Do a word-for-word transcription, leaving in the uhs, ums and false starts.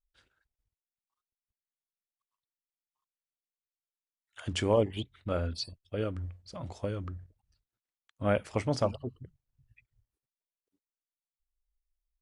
Et tu vois, juste, bah, c'est incroyable. C'est incroyable. Ouais, franchement, c'est un truc.